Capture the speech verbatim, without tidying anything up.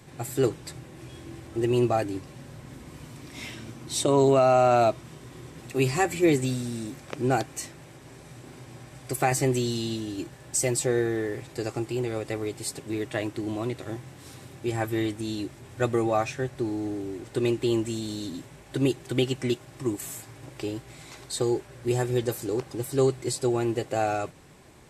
afloat in the main body. So uh, we have here the nut to fasten the sensor to the container or whatever it is that we are trying to monitor. We have here the rubber washer to to maintain the to make to make it leak proof. Okay, so we have here the float. The float is the one that uh,